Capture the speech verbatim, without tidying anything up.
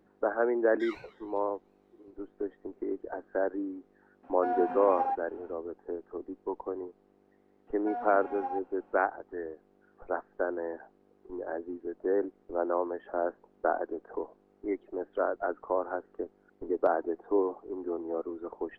به همین دلیل ما دوست داشتیم که یک اثری ماندگار در این رابطه تولید بکنیم که میپردازه به بعد رفتن این عزیز دل و نامش هست بعد تو. یک مصرع از کار هست که میگه بعد تو این دنیا روز خوش